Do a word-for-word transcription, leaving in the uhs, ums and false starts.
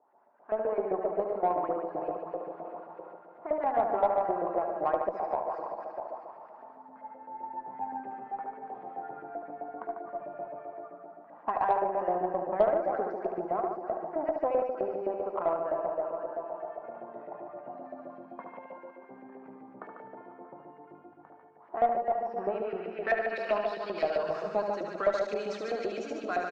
When we look a bit more deeply, and then I'd like to look at white spots. I added a little berries to sticky nuts, and this way it's easier to color them. And maybe better to start with yellow, but the brush cleans real easy by